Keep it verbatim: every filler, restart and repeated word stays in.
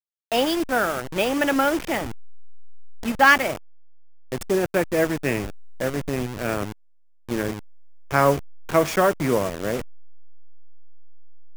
Anger. Name an emotion. You got it. It's going to affect everything. Everything, um, you know, how how sharp you are, right?